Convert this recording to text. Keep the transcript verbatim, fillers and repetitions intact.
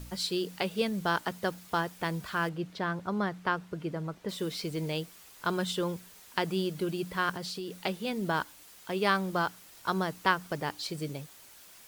ꯑꯁꯤ ꯑꯍꯦꯟꯕ ꯑꯇꯞꯄ ꯇꯥꯟꯊꯥꯒꯤ ꯆꯥꯡ ꯑꯃ ꯇꯥꯛꯄꯒꯤꯗꯃꯛꯇꯁꯨ ꯁꯤꯖꯤꯟꯅꯩ, ꯑꯃꯁꯨꯡ ꯑꯗꯤ ꯙꯨꯔꯤꯊꯥ ꯑꯁꯤ ꯑꯍꯦꯟꯕ ꯑꯌꯥꯡꯕ ꯑꯃ ꯇꯥꯛꯄꯗ ꯁꯤꯖꯤꯟꯅꯩ꯫